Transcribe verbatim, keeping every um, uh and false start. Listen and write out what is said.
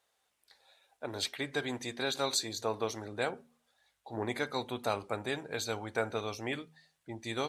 En escrit de vint-i-tres del sis del dos mil deu, comunica que el total pendent és de vuitanta-dos mil vint-i-dos